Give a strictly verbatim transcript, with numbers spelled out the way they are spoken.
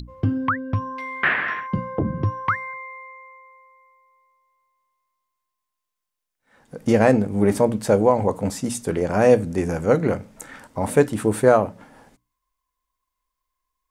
Irène, vous voulez sans doute savoir en quoi consistent les rêves des aveugles. En fait, il faut faire